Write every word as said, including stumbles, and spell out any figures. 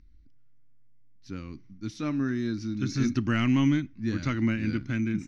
So the summary is... In, this is in, the Brown moment? Yeah. We're talking about yeah. independent